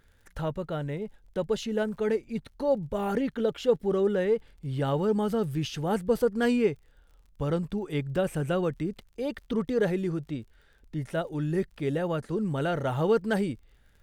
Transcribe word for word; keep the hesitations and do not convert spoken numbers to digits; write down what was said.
व्यवस्थापकाने तपशीलांकडे इतकं बारीक लक्ष पुरवलंय यावर माझा विश्वास बसत नाहीये, परंतु एकदा सजावटीत एक त्रुटी राहिली होती, तिचा उल्लेख केल्यावाचून मला राहवत नाही.